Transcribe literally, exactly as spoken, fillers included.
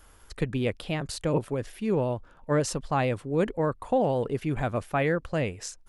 It could be a camp stove with fuel or a supply of wood or coal if you have a fireplace.